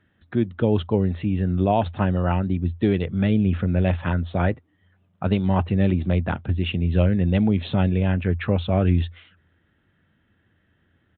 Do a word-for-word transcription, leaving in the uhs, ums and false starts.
good goal-scoring season last time around. He was doing it mainly from the left-hand side. I think Martinelli's made that position his own. And then we've signed Leandro Trossard, who's